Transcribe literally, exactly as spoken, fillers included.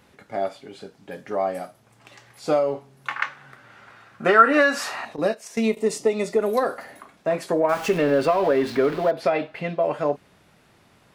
capacitors that, that dry up. So there it is. Let's see if this thing is going to work. Thanks for watching, and as always, go to the website pinball help.